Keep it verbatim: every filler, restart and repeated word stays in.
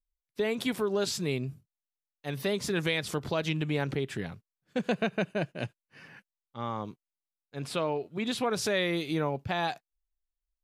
thank you for listening, and thanks in advance for pledging to be on Patreon. um, and so we just want to say, you know, Pat,